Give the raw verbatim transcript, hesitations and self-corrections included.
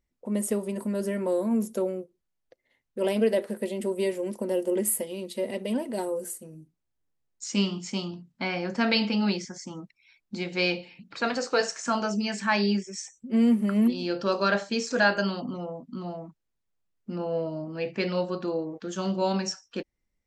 Comecei ouvindo com meus irmãos, então eu lembro da época que a gente ouvia junto quando era adolescente. É, é bem legal, assim. Sim, sim. É, eu também tenho isso, assim, de ver, principalmente as coisas que são das minhas raízes. E Uhum. eu tô agora fissurada no, no, no, no, no E P novo do, do João Gomes, que